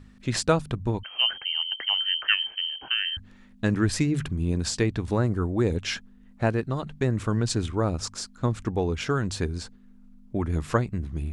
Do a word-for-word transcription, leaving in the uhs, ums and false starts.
He stuffed a book and received me in a state of languor which, had it not been for Missus Rusk's comfortable assurances, would have frightened me.